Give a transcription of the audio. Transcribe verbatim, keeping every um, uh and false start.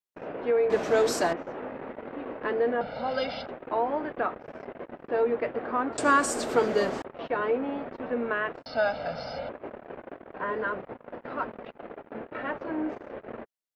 during the process. And then I've polished all the dots, so you get the contrast from the shiny to the matte surface. And I've cut patterns